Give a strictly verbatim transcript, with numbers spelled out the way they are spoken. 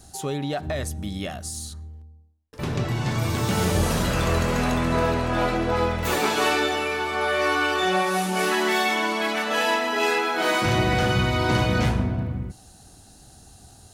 Swahili ya S B S.